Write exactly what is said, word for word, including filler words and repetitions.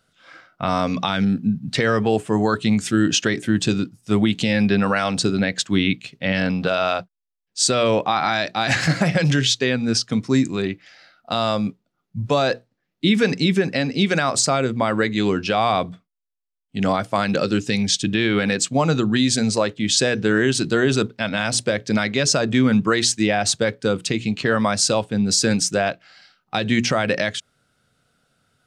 Um, I'm terrible for working through straight through to the, the weekend and around to the next week. And uh, so I, I, I understand this completely. Um, but even, even, and even outside of my regular job, you know, I find other things to do. And it's one of the reasons, like you said, there is, there is a, an aspect, and I guess I do embrace the aspect of taking care of myself in the sense that I do try to exercise